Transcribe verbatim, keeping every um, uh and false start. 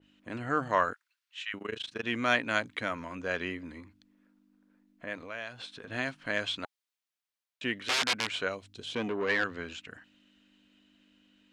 In her heart she wished that he might not come on that evening. At last, at half past nine, she exerted herself to send away her visitor.